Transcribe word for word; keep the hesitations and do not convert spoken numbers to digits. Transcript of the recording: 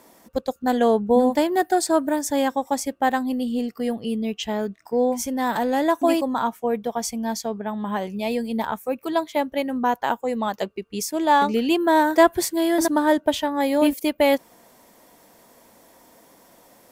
putok na lobo. Nung time na to, sobrang saya ko kasi parang hinihil ko yung inner child ko. Kasi naaalala ko, hindi ko ma-afford to kasi nga sobrang mahal niya. Yung ina-afford ko lang syempre nung bata ako, yung mga tagpipiso lang, naglilima. Tapos ngayon, mas mahal pa siya ngayon. fifty pesos.